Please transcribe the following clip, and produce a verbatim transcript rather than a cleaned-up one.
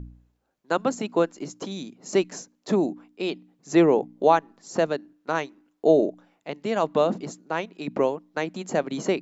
Number sequence is T six two eight zero one seven nine O and date of birth is nine April nineteen seventy six.